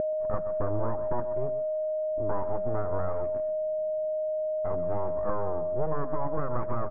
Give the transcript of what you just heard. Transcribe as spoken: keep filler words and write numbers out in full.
up from Route fifty, but it's not like I drove, oh, you know, it's all like